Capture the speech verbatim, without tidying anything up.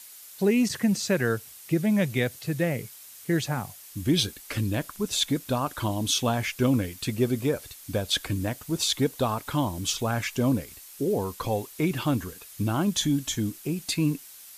Please consider giving a gift today. Here's how. Visit connectwithskip.com slash donate to give a gift. That's connectwithskip.com slash donate. Or call eight hundred, nine two two, one eight